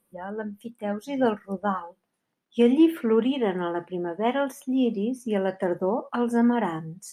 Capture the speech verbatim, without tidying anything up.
Hi ha l'emfiteusi del rodal, i allí floriren a la primavera els lliris i a la tardor els amarants.